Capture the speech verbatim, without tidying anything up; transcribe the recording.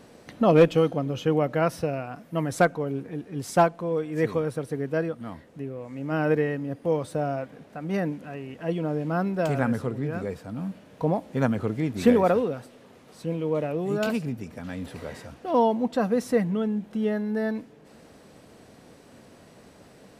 No, de hecho, cuando llego a casa no me saco el, el, el saco y dejo sí. de ser secretario. No. Digo, mi madre, mi esposa, también hay, hay una demanda. Que es la mejor seguridad. Crítica esa, ¿no? ¿Cómo? Es la mejor crítica. Sin lugar esa. a dudas. Sin lugar a dudas. ¿Y qué le critican ahí en su casa? No, muchas veces no entienden